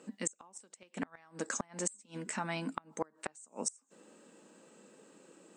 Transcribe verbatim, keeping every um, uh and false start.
is also taken around the clandestine coming on board vessels.